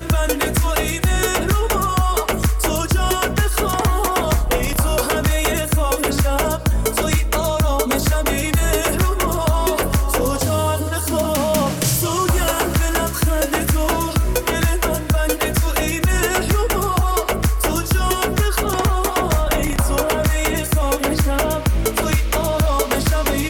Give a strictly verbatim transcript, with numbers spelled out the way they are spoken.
بند تویی دلربا تو جان خواب ای تو همه خواهشم تویی آرامشم ای دلربا تو جان خواب سوگند به لبخند تو دل من بند تو ای دلربا تو جان خواب ای تو همه خواهشم تویی آرامشم ای